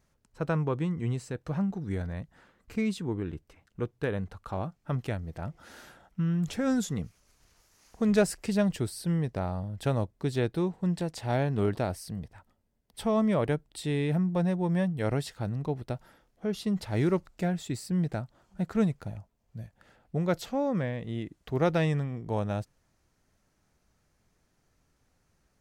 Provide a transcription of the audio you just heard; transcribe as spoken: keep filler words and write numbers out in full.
사단법인 유니세프 한국위원회, 케이지 모빌리티, 롯데렌터카와 함께합니다. 음, 최은수님, 혼자 스키장 좋습니다. 전 엊그제도 혼자 잘 놀다 왔습니다. 처음이 어렵지 한번 해보면 여럿이 가는 것보다 훨씬 자유롭게 할 수 있습니다. 아니, 그러니까요. 네. 뭔가 처음에 이 돌아다니는 거나